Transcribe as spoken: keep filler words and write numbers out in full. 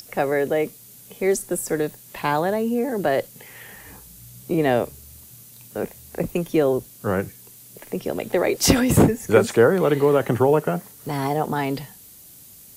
covered. Like, here's the sort of palette I hear, but, you know, I think you'll right. I think you'll make the right choices. Is that scary, letting go of that control like that? Nah, I don't mind.